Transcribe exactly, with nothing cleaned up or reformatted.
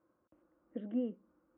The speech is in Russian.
жги